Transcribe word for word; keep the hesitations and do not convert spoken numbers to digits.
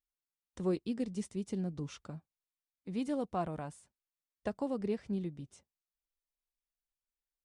Твой Игорь действительно душка. Видела пару раз. Такого грех не любить.